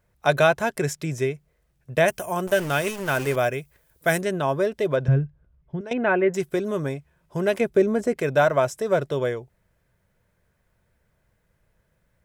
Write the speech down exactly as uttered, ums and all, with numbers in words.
Agatha Christie J death on the Nile नाले वारे पंहिंजे नॉविल ते ॿधल हुन ई नाले जी फ़िल्म में हुन खे फ़िल्म जे किरदार वास्ते वरितो वियो।